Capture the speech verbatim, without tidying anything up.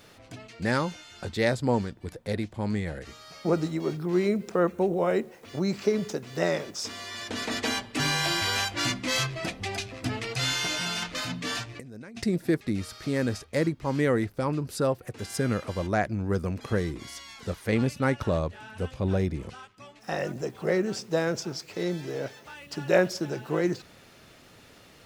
Now, a jazz moment with Eddie Palmieri. Whether you were green, purple, white, we came to dance. In the nineteen fifties, pianist Eddie Palmieri found himself at the center of a Latin rhythm craze, the famous nightclub, the Palladium. And the greatest dancers came there to dance to the greatest.